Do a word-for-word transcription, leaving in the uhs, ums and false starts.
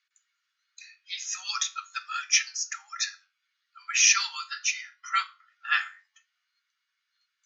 He thought of the merchant's daughter, and was sure that she had probably married.